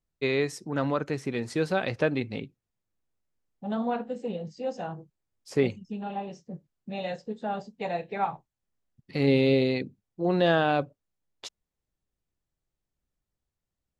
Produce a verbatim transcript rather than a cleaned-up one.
que es Una muerte silenciosa, está en Disney. Una muerte silenciosa. Sí. Esa sí no la he visto, ni la he escuchado siquiera. ¿De qué va? Eh, una